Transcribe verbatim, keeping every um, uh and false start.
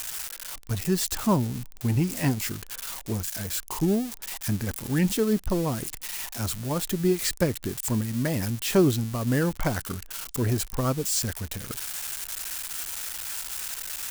but his tone when he answered was as cool and deferentially polite as was to be expected from a man chosen by Mayor Packard for his private secretary.